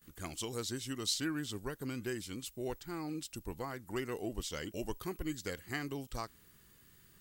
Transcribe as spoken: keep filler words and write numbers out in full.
The Council has issued a series of recommendations for towns to provide greater oversight over companies that handle toxic